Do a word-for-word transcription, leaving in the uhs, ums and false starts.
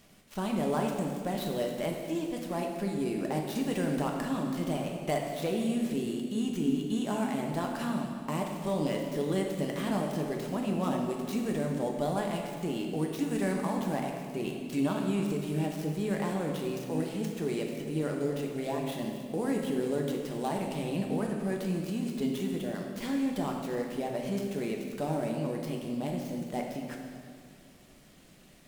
Find a licensed specialist and see if it's right for you at Juvederm dot com today. That's J U V E D E R M dot com. Add fullness to lips and adults over twenty-one with Juvederm Volbella X C or Juvederm Ultra X C. Do not use if you have severe allergies or a history of severe allergic reactions, or if you're allergic to lidocaine or the proteins used in Juvederm. Tell your doctor if you have a history of scarring or taking medicines that decrease